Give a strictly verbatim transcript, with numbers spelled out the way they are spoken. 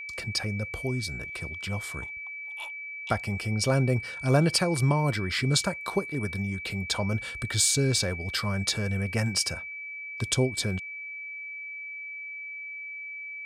contained the poison that killed Joffrey. Back in King's Landing, Olenna tells Margaery she must act quickly with the new King Tommen because Cersei will try and turn him against her. The talk turns